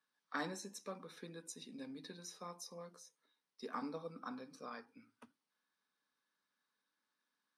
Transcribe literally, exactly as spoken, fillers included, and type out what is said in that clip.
Eine Sitzbank befindet sich in der Mitte des Fahrzeugs, die anderen an den Seiten.